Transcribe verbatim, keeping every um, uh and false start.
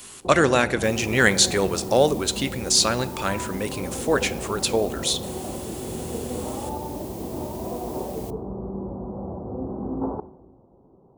Utter lack of engineering skill was all that was keeping the Silent Pine from making a fortune for its holders.